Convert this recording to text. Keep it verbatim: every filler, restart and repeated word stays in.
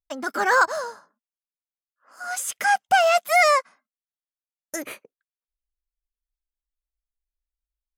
だから欲しかったやつ。